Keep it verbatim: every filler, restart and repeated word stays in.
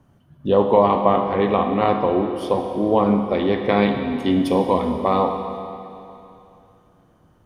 有個阿伯喺南丫島索罟灣第一街唔見咗個銀包